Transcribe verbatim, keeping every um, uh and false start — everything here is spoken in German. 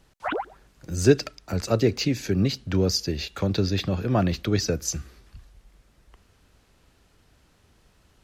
Sitt als Adjektiv für nicht durstig konnte sich noch immer nicht durchsetzen.